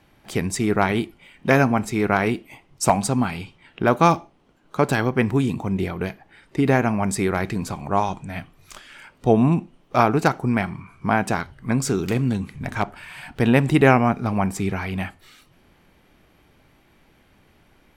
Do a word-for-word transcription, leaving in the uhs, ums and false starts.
เขียนซีไรท์ได้รางวัลซีไรท์สองสมัยแล้วก็เข้าใจว่าเป็นผู้หญิงคนเดียวด้วยที่ได้รางวัลซีไรท์ถึงสองรอบนะผมรู้จักคุณแหม่มมาจากหนังสือเล่มหนึ่งนะครับเป็นเล่มที่ได้รางวัลซีไรท์นะ